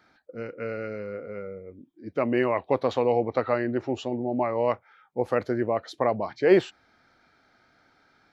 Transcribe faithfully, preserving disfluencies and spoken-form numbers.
é, é, e também a cotação do arroba está caindo em função de uma maior oferta de vacas para abate. É isso.